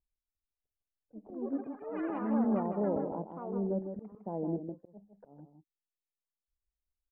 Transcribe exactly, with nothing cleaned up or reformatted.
Mae ar ôl ar hanner pethau yn y brifysgol.